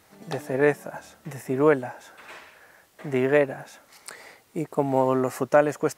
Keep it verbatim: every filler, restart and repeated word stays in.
de cerezas, de ciruelas, de higueras, y como los frutales cuestan